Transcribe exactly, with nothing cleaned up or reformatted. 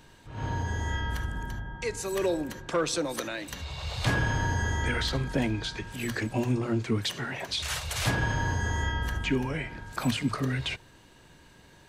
It's a little personal tonight. There are some things that you can only learn through experience. Joy comes from courage.